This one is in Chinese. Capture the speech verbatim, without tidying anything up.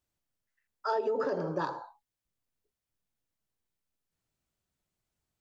呃，有可能的。